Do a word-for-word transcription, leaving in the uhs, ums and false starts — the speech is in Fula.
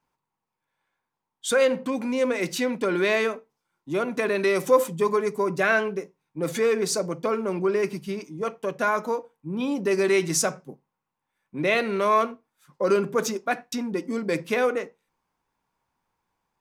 so en tugnima e cimtol weeyo yontere nde fof jogori ko jangde no feewi sabu tolno nguleki ki yottotako ni degereji sappo. Nden noon oɗon poti ɓattinde ƴulɓe kewɗe